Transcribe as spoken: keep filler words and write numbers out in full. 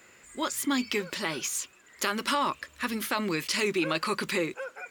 What's my good place? Down the park, having fun with Toby, my cockapoo.